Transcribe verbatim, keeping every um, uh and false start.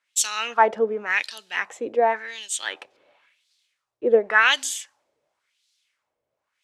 song by Toby Mac called Backseat Driver, and it's like either God's